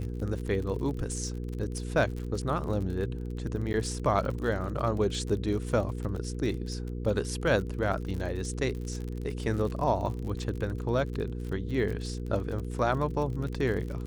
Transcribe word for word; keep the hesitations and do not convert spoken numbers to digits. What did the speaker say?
than the fatal upas. Its effect was not limited to the mere spot of ground on which the dew fell from its leaves, but it spread throughout the United States. It kindled all which had been collected for years of inflammable material.